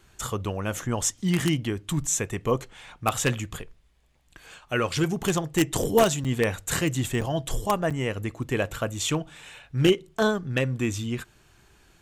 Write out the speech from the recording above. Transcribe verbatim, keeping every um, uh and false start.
dont l'influence irrigue toute cette époque, Marcel Dupré. Alors, je vais vous présenter trois univers très différents, trois manières d'écouter la tradition, mais un même désir,